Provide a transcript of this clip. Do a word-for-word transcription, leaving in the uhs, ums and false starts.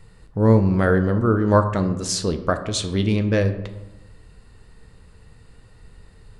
Rome, I remember, remarked on the silly practice of reading in bed.